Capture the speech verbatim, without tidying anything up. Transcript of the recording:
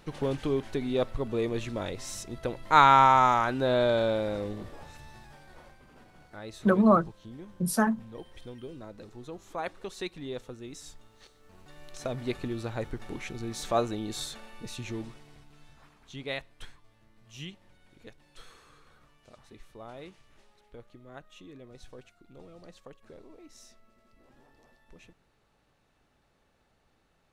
o quanto eu teria problemas demais. Então, ah, não. Ah, isso deu um pouquinho. Nope, não deu nada. Eu vou usar o Fly porque eu sei que ele ia fazer isso. Sabia que ele usa Hyper Potions, eles fazem isso nesse jogo. Direto. Direto. Tá, sei Fly. Espero que mate, ele é mais forte que... Não é o mais forte que o Aero Ace. Poxa.